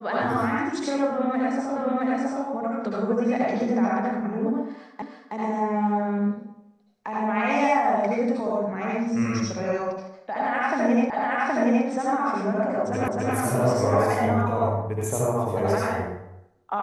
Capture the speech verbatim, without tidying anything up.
طب أنا هو عندي مشكلة برضه إن أنا للأسف للأسف مرّة بالتجربة دي فأكيد أنت عندك المعلومة، أنا أنا معايا credit card معايا فيزا إمم. مشتريات، فأنا عارفة إن هي أنا عارفة إن هي بتسمّع في المركب أو بت بتسمّع في بتسمّع في الأسواق، الأسواق آه، بتسمّع في أنا الأسواق. عارفة آه،